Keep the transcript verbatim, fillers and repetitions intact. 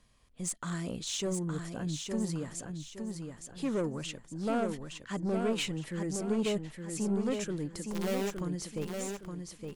His eyes shone with enthusiasm, enthusiasm, hero worship, love, worship, admiration for his leader seemed literally to glow upon his face.